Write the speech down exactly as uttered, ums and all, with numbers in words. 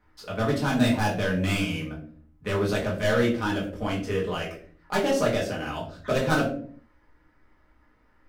of every time they had their name, there was like a very kind of pointed, like, I guess like S N L, but a kind of